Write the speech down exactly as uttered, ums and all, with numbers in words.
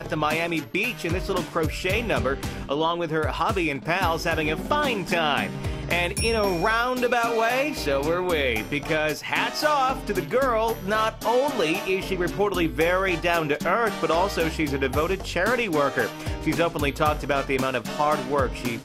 at the Miami beach in this little crochet number, along with her hubby and pals, having a fine time. And in a roundabout way, so are we, because hats off to the girl. Not only is she reportedly very down to earth, but also she's a devoted charity worker. She's openly talked about the amount of hard work she